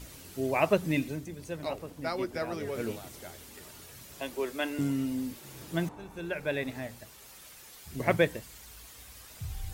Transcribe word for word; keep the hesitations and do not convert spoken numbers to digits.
وعطتني ريزنت ايفل سبعة عطتني that was that really was the last guy نقول من من ثلث اللعبه لنهايتها وحبيته